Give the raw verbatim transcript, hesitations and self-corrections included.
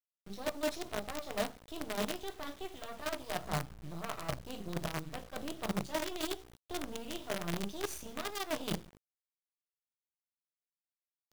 जब मुझे पता चला कि मैंने जो पैकेट लौटा दिया था वह आपके गोदाम तक कभी पहुंचा ही नहीं, तो मेरी हैरानी की सीमा न रही।